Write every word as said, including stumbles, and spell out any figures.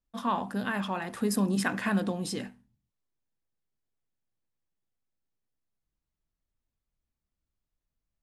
好跟爱好来推送你想看的东西。